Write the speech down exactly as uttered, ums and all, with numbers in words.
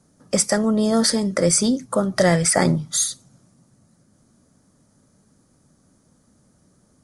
Están unidos entre sí con travesaños.